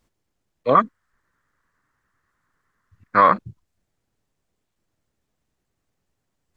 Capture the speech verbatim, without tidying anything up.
Ó, ó.